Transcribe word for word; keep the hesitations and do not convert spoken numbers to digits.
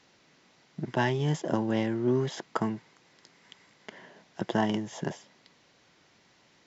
buyers away rules applies